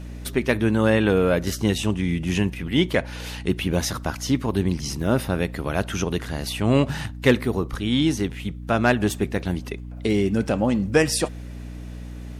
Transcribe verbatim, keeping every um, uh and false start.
Spectacle de Noël à destination du, du jeune public. Et puis bah c'est reparti pour deux mille dix-neuf avec voilà toujours des créations, quelques reprises et puis pas mal de spectacles invités. Et notamment une belle surprise